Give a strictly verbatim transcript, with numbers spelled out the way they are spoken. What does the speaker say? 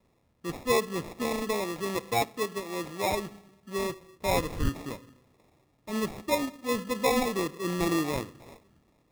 The sword was stronger, it was ineffective, it was rife with partisanship. And the state was divided in many ways.